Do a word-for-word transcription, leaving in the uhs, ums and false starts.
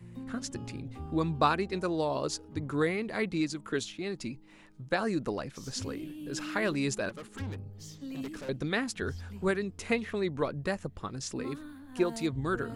Constantine, who embodied in the laws the grand ideas of Christianity, valued the life of a slave as highly as that of a freeman, and declared the master who had intentionally brought death upon a slave guilty of murder